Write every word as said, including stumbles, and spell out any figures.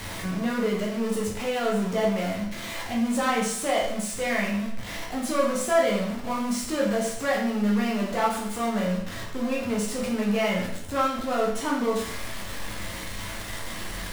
noted that he was as pale as a dead man, and his eyes set and staring. And so of a sudden, while he stood thus threatening the ring of doubtful foemen, the weakness took him again. Throngflow tumbled